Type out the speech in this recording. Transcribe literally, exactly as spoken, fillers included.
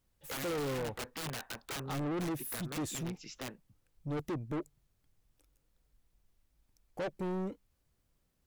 Anglo efficace inexistant. Note beau. Kokun